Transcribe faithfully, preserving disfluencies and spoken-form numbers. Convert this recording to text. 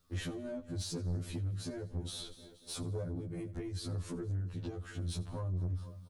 We shall now consider a few examples, so that we may base our further deductions upon them.